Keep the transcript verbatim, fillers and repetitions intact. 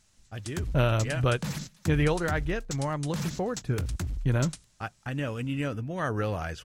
I do. Uh, yeah. But you know, the older I get, the more I'm looking forward to it, you know? I, I know. And, you know, the more I realize